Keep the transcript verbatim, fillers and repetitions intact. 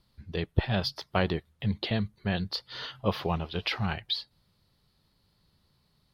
They passed by the encampment of one of the tribes.